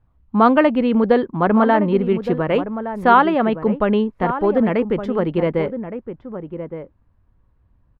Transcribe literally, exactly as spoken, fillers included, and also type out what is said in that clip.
மங்களகிரி முதல் மர்மலா நீர்வீழ்ச்சி வரை சாலை அமைக்கும் பணி தற்போது நடைபெற்று வருகிறது.